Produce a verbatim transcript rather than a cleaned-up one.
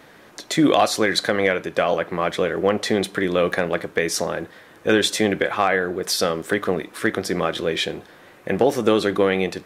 The two oscillators coming out of the Dalek modulator, one tunes pretty low, kind of like a bass line. The other's tuned a bit higher with some frequency frequency modulation. And both of those are going into